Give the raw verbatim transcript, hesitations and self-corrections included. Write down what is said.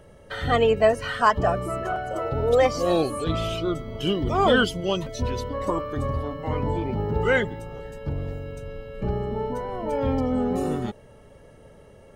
Honey, those hot dogs smell delicious. Oh, they sure do. Mm. Here's one that's just perfect for my little baby.